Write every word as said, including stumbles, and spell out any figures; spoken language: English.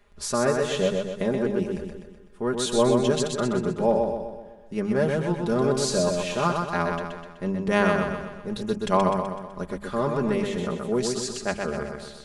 beside the ship and beneath it, for it swung just under the ball. The immeasurable dome itself shot out and down into the dark like a combination of voiceless cataracts.